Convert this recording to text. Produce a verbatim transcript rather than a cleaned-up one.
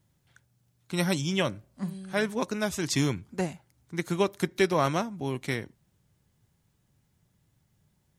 그냥 한 이 년 음. 할부가 끝났을 즈음. 네. 근데 그것 그때도 아마 뭐 이렇게